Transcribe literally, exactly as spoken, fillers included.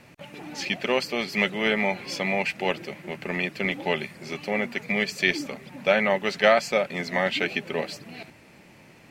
S hitrostjo zmagujemo samo v športu, v prometu nikoli. Zato ne tekmuj s cesto. Daj nogo z gasa in zmanjšaj hitrost.